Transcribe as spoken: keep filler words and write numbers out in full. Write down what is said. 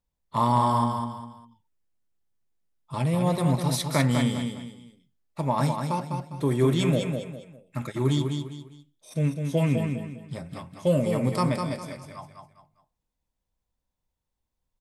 ああ、あれはでも確かに、多分 iPad よりも、なんかより本、本やんな。本を読むためのやつやんな。